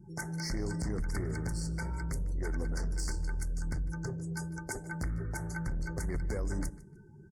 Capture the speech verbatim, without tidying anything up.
Shield your fears, your laments. From your belly